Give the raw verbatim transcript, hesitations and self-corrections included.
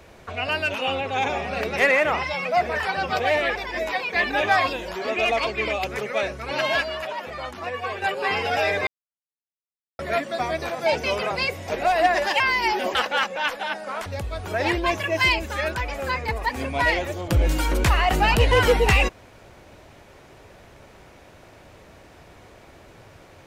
ಏನು ಹತ್ತು ರೂಪಾಯಿ